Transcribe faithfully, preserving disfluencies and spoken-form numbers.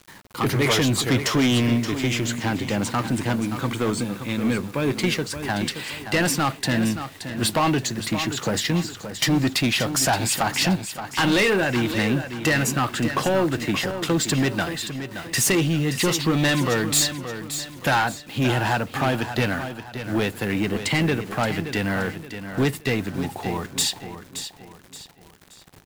contradictions between the Taoiseach's account and Denis Naughton's account. We can come to those in, in a minute. But by the Taoiseach's account, Denis Naughton responded to the Taoiseach's questions to the Taoiseach's satisfaction, and later that evening Denis Naughton called the Taoiseach close to midnight to say he had just remembered that he had had a private dinner with, or he had attended a private dinner with David McCourt